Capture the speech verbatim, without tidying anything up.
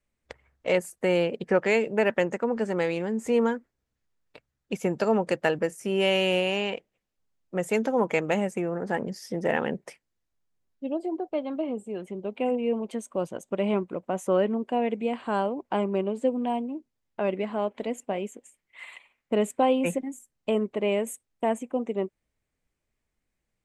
Este, y creo que de repente como que se me vino encima y siento como que tal vez sí he- me siento como que he envejecido unos años, sinceramente. Yo no siento que haya envejecido, siento que ha vivido muchas cosas. Por ejemplo, pasó de nunca haber viajado a en menos de un año haber viajado a tres países. Tres Sí. países en tres casi continentes.